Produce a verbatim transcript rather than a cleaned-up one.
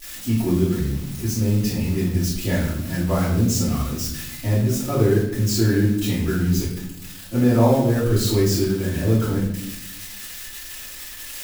equilibrium is maintained in his piano and violin sonatas and his other concerted chamber music, amid all their persuasive and eloquent